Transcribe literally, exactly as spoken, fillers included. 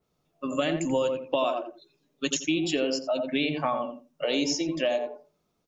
Wentworth Park, which features a greyhound racing track.